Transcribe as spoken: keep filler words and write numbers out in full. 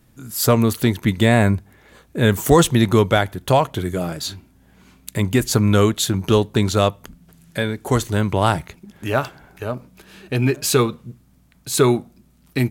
some of those things began, and it forced me to go back to talk to the guys and get some notes and build things up. And of course, Lynn Black. Yeah, yeah. And th- so, so in